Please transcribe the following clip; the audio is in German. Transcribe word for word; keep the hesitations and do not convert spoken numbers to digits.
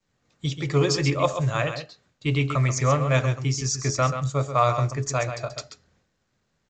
Ich begrüße die Offenheit, die die Kommission während dieses gesamten Verfahrens gezeigt hat.